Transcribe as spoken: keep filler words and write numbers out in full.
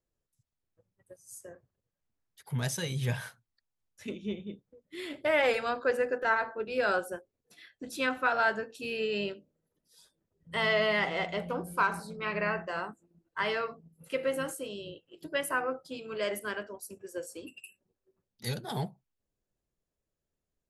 Meu Deus do céu. Começa aí já. É, e uma coisa que eu tava curiosa. Tu tinha falado que é, é, é tão fácil de me agradar. Aí eu fiquei pensando assim, e tu pensava que mulheres não eram tão simples assim? Eu não.